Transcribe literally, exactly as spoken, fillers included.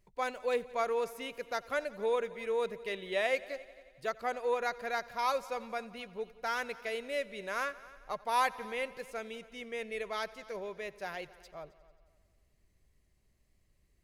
अपन ओहि पड़ोसीक तखन घोर विरोध केलियैक जखन ओ रखरखाव सम्बन्धी भुगतान कयने बिना अपार्टमेंट समितिमे निर्वाचित होबय चाहैत छल।